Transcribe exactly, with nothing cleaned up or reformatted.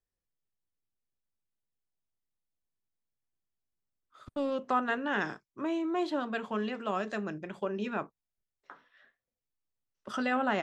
คือตอนนั้นน่ะไม่ไม่เชิงเป็นคนเรียบร้อยแต่เหมือนเป็นคนที่แบบเขาเรียกว่าอะไร